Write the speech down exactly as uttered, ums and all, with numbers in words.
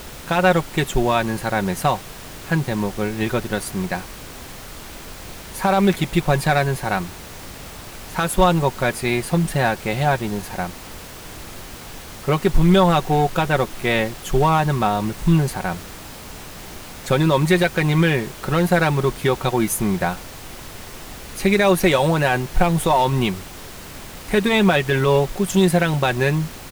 까다롭게 좋아하는 사람에서 한 대목을 읽어드렸습니다. 사람을 깊이 관찰하는 사람, 사소한 것까지 섬세하게 헤아리는 사람, 그렇게 분명하고 까다롭게 좋아하는 마음을 품는 사람. 저는 엄지혜 작가님을 그런 사람으로 기억하고 있습니다. 책이라웃의 영원한 프랑스와 엄님, 태도의 말들로 꾸준히 사랑받는